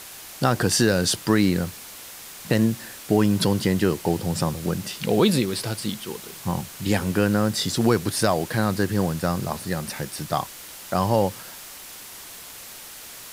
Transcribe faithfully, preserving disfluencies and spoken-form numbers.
那可是呢 Spree 呢跟波音中间就有沟通上的问题。我一直以为是他自己做的。哦，两个呢，其实我也不知道。我看到这篇文章，老实讲才知道。然后